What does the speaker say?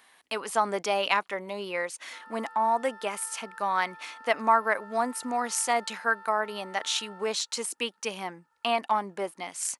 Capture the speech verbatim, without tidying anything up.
It was on the day after New Year's, when all the guests had gone, that Margaret once more said to her guardian that she wished to speak to him, and on business.